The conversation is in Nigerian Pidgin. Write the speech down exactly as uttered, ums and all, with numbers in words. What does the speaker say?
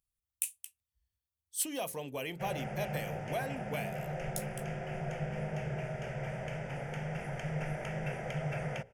Suya from Gwarimpa the pepper well well.